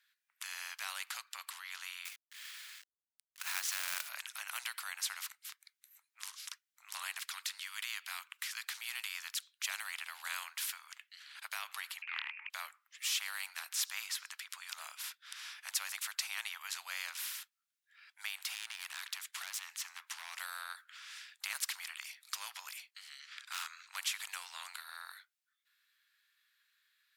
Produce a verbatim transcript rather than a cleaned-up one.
the ballet cookbook really has a an, an undercurrent, a sort of line of continuity about the community that's generated around food, about breaking, about sharing that space with the people you love. And so I think for Tanny, it was a way of maintaining an active presence in the broader dance community globally, mm-hmm. um, when she could no longer